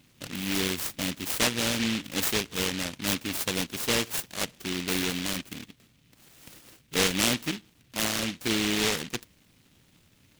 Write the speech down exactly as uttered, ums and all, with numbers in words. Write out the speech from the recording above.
years ninety-seven, uh, no, nineteen seventy-six up to the year nineteen ninety, and the, the